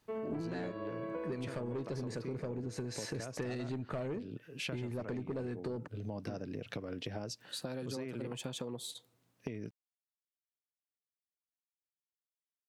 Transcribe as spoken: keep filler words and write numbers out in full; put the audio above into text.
O sea, el, de mis favoritas, de mis actores favoritos es este Jim Carrey y la película de todo المود هذا اللي يركب على الجهاز صاير الجو تقريبا شاشة ونص.